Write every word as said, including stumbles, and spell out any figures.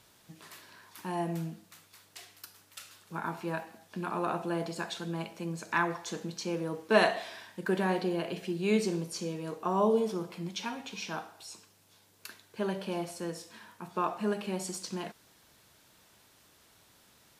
um, what have you. Not a lot of ladies actually make things out of material, but a good idea if you're using material, always look in the charity shops. Pillowcases. I've bought pillowcases to make